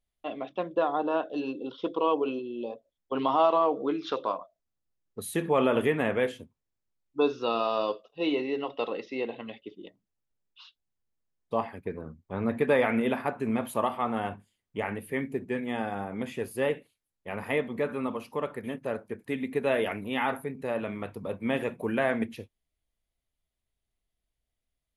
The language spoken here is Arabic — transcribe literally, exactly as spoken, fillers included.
معتمدة على ال- الخبرة وال- والمهارة والشطارة. الصيت ولا الغنى يا باشا؟ بالضبط، هي دي النقطة الرئيسية اللي احنا بنحكي فيها. صح كده. انا كده يعني الى حد ما بصراحه انا يعني فهمت الدنيا ماشيه ازاي. يعني حقيقه بجد انا بشكرك ان انت رتبت لي كده، يعني ايه، عارف انت لما تبقى دماغك كلها متش